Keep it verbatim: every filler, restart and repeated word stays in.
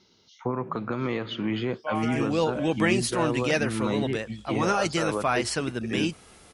Paul Kagame yasubije abibaza we'll, we'll brainstorm together for a little bit. I want to identify some of the main